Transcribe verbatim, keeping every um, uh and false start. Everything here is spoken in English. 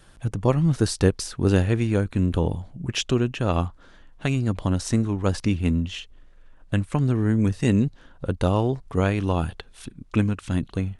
At the bottom of the steps was a heavy oaken door, which stood ajar, hanging upon a single rusty hinge, and from the room within a dull grey light glimmered faintly.